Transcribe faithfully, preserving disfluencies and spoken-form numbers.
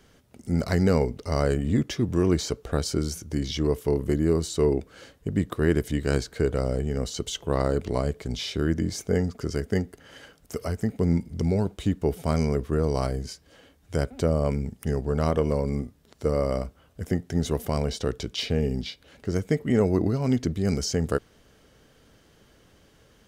I know uh, YouTube really suppresses these U F O videos, so it'd be great if you guys could, uh, you know, subscribe, like, and share these things, because I think, th I think when the more people finally realize that, um, you know, we're not alone, the I think things will finally start to change, because I think, you know, we, we all need to be on the same vibration.